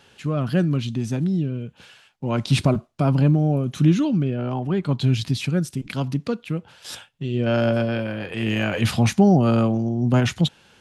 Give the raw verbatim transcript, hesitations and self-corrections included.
Tu vois, à Rennes, moi, j'ai des amis euh, bon, à qui je parle pas vraiment euh, tous les jours, mais euh, en vrai, quand euh, j'étais sur Rennes, c'était grave des potes, tu vois. Et, euh, et, euh, et franchement, euh, on, bah, je pense